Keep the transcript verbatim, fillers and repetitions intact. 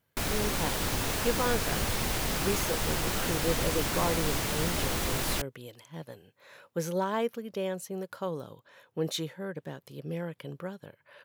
Okay. Ivanka recently recruited as a guardian angel in Serbian heaven was lively dancing the kolo when she heard about the American brother